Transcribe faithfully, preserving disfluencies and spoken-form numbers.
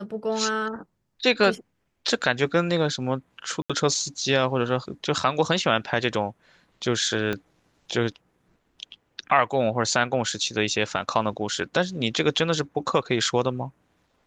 不公啊。这个这感觉跟那个什么出租车司机啊，或者说很就韩国很喜欢拍这种，就是就是二共或者三共时期的一些反抗的故事。但是你这个真的是播客可以说的吗？